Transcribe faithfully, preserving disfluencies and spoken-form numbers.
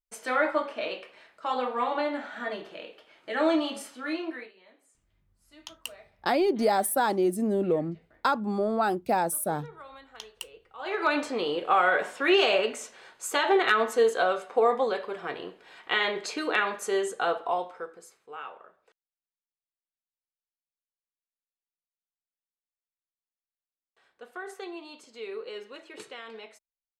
historical cake called a Roman honey cake. It only needs three ingredients, super quick. Anyị dị asaa n'ezinụlọ m. Abụ m nwa nke asaa. All you're going to need are three eggs, seven ounces of pourable liquid honey, and two ounces of all-purpose flour. The first thing you need to do is with your stand mixer,